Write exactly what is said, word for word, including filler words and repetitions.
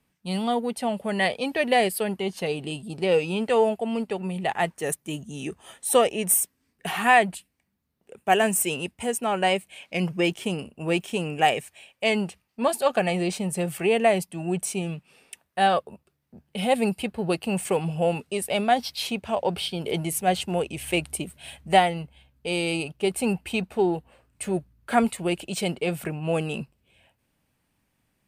ngenxa yokuthi ngikhona into le ayisonto ejayelekileyo, into wonke umuntu okumele adjuste kiyo. So it's hard balancing personal life and working working life. And most organizations have realized ukuthi uh, having people working from home is a much cheaper option and is much more effective than uh, getting people to come to work each and every morning.